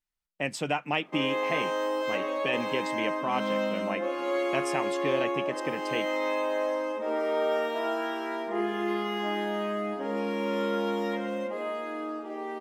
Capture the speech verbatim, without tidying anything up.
And so that might be, hey, like Ben gives me a project and I'm like, that sounds good. I think it's going to take